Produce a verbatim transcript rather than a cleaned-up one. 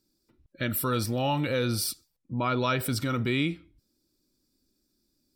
And for as long as my life is going to be,